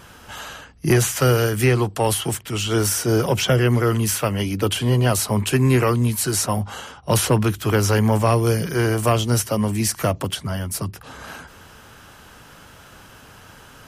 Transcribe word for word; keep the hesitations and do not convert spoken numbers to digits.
Jest wielu posłów, którzy z obszarem rolnictwa mieli do czynienia. Są czynni rolnicy, są osoby, które zajmowały ważne stanowiska, poczynając od